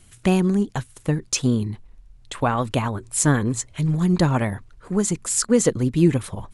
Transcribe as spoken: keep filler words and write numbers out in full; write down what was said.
family of thirteen, twelve gallant sons and one daughter who was exquisitely beautiful.